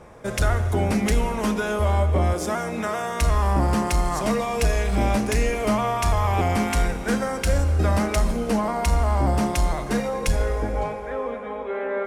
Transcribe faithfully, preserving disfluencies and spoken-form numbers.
Estás conmigo, no te va a pasar nada. Solo déjate llevar. Nena, que está la jugada.